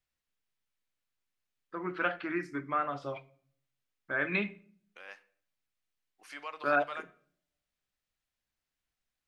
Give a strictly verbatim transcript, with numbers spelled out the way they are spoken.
تاكل فراخ كريسبي بمعنى صح. فاهمني؟ فاهم. وفي برضه خلي بالك.